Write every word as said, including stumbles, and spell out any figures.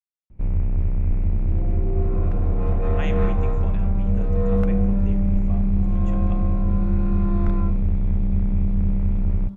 I am waiting for Almeida to come back from Dairy Farm Nature Park.